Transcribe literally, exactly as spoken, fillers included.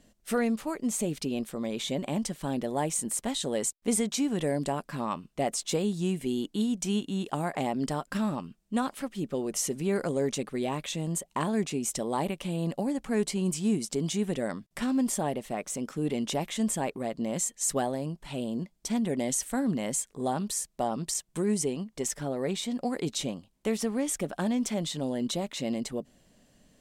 For important safety information and to find a licensed specialist, visit Juvederm dot com. That's J U V E D E R M dot com. Not for people with severe allergic reactions, allergies to lidocaine, or the proteins used in Juvederm. Common side effects include injection site redness, swelling, pain, tenderness, firmness, lumps, bumps, bruising, discoloration, or itching. There's a risk of unintentional injection into a